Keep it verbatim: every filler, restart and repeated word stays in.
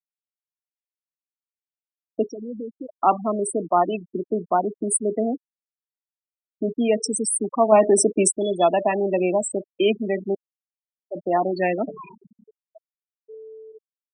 तो चलिए देखिए, अब हम इसे बारीक बिल्कुल बारीक पीस लेते हैं। क्योंकि ये अच्छे से सूखा हुआ है तो इसे पीसने में ज़्यादा टाइम नहीं लगेगा, सिर्फ एक मिनट में तैयार हो जाएगा।